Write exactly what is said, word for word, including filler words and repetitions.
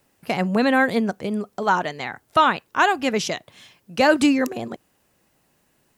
Okay, and women aren't in, the, in allowed in there. Fine. I don't give a shit. Go do your manly.